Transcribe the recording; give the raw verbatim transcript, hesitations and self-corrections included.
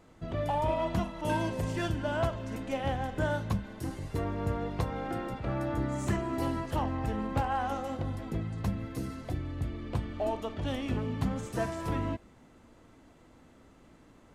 All the folks you love together, sitting and talking about all the things that's real.